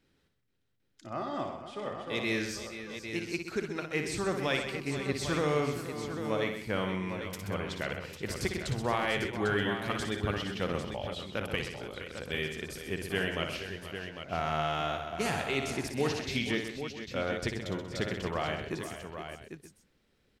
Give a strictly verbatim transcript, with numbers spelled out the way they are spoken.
Oh, sure. sure. It is. It, is, it, it, it could not. It's sort of like. It, it's sort of. It's sort of like. Um. How do I describe it? It's Ticket to Ride, where you're constantly punching each other in the balls. That's basically what it is. It's. It's. It's very much. Uh. Yeah. It's. It's more strategic. Uh, ticket to. Ticket to Ride. It's,